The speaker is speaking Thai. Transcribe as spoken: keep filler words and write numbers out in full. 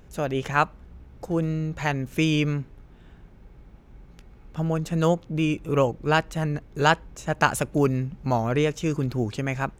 สวัสดีครับคุณแผ่นฟิล์มพมลชนก ดิโรกรัชรัชตะสกุลหมอเรียกชื่อคุณถูกใช่ไหมครับ